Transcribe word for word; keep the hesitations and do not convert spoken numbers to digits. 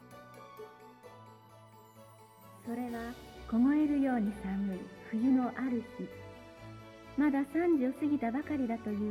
それは凍えるように寒い冬のある日、まださんじを過ぎたばかりだという